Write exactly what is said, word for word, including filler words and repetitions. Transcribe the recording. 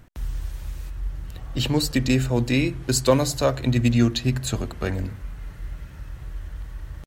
Ich muss die D V D bis Donnerstag in die Videothek zurückbringen.